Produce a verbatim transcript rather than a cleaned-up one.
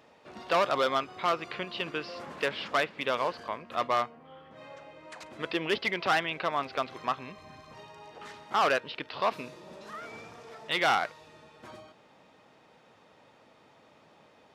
Dauert aber immer ein paar Sekündchen, bis der Schweif wieder rauskommt, aber mit dem richtigen Timing kann man es ganz gut machen. Ah, der hat mich getroffen. Egal.